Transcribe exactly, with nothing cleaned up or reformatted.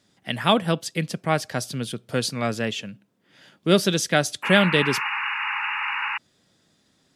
and how it helps enterprise customers with personalization. We also discussed Crayon Data's